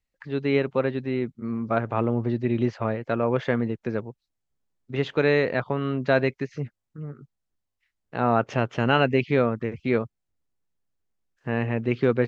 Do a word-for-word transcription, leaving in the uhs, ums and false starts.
যদি এরপরে যদি উম, বা- ভালো মুভি যদি রিলিজ হয় তাহলে অবশ্যই আমি দেখতে যাব। বিশেষ করে এখন যা দেখতেছি। হুম, ও আচ্ছা আচ্ছা, না না, দেখিও দেখিও। হ্যাঁ হ্যাঁ, দেখিও।